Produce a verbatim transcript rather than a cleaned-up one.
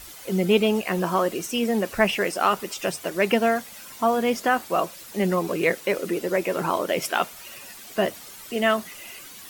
in the knitting and the holiday season, the pressure is off. It's just the regular holiday stuff. Well, in a normal year, it would be the regular holiday stuff. But, you know,